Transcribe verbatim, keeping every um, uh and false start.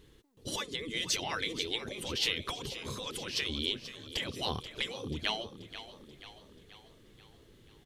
欢迎与九二零影音工作室沟通合作事宜，电话零五幺。